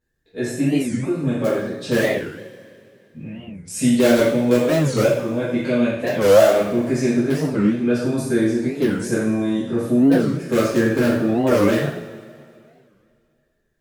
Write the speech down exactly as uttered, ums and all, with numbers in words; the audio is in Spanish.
estilísticos me parece chévere. Mm, Si ya me pongo a pensar como éticamente, raro, porque siento que son películas, como usted dice, que quieren ser muy profundas, que todas quieren tener como moraleja.